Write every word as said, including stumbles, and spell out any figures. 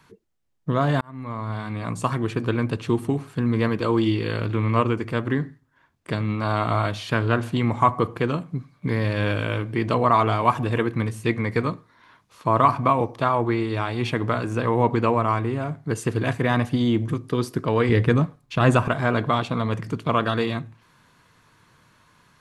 لا يا عم، يعني انصحك بشدة اللي انت تشوفه. فيلم جامد قوي، آه، ليوناردو دي كابريو. كان آه، شغال فيه محقق كده، آه، بيدور على واحدة هربت من السجن كده. فراح بقى وبتاع، وبيعيشك بقى ازاي وهو بيدور عليها. بس في الاخر يعني في بلوت تويست قوية كده، مش عايز احرقها لك بقى عشان لما تيجي تتفرج عليه يعني.